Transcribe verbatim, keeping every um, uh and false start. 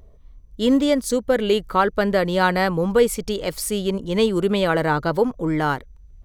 Indian super league கால்பந்து அணியான Mumbai city எஃப்.சி.யின் இணை உரிமையாளராகவும் உள்ளார்.